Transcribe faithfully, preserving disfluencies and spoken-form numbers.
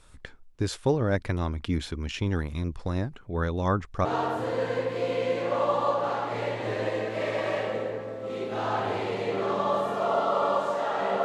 This fuller economic use of machinery and plant, where a large pro